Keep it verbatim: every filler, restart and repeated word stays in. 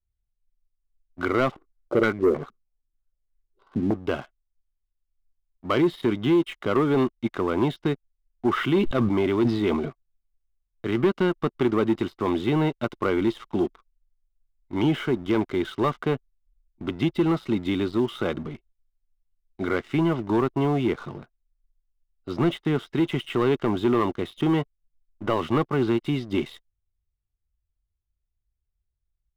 Граф Караганов. Беда. Борис Сергеевич, Коровин и колонисты ушли обмеривать землю. Ребята под предводительством Зины отправились в клуб. Миша, Генка и Славка бдительно следили за усадьбой. Графиня в город не уехала. Значит, ее встреча с человеком в зеленом костюме должна произойти здесь.